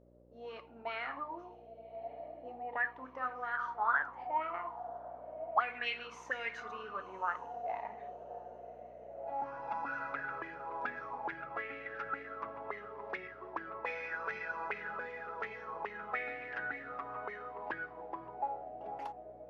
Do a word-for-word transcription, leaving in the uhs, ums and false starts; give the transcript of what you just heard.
ये मैं हूँ, ये मेरा टूटा हुआ हाथ है और मेरी सर्जरी होने वाली है।